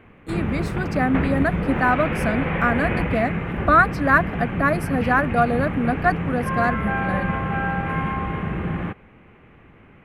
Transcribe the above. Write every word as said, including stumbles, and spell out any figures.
ई विश्व चैंपियनक खिताबक संग आनन्दकेँ पाँच लाख अट्ठाईस हजार डॉलरक नकद पुरस्कार भेटलनि।